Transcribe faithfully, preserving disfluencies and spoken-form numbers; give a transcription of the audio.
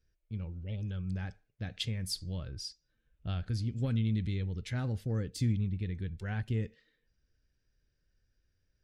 you know, random that that chance was. Because uh, one, you need to be able to travel for it. Two, you need to get a good bracket.